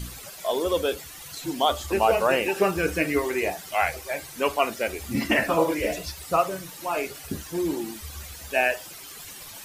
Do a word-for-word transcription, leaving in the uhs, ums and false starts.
a little bit too much for this my brain. This one's going to send you over the edge. All right. Okay? No pun intended. Over the edge. Southern Flight proves that